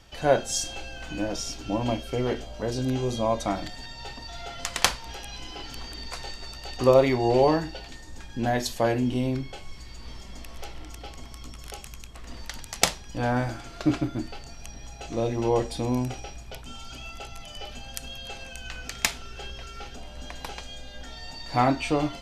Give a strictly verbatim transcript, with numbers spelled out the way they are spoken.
Cuts. Yes, one of my favorite Resident Evils of all time. Bloody Roar. Nice fighting game. Yeah. Bloody Roar two. Contra.